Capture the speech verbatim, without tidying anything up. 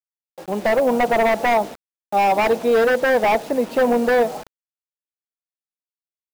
ఉంటారు. ఉన్న తర్వాత వారికి ఏదైతే వ్యాక్సిన్ ఇచ్చే ముందే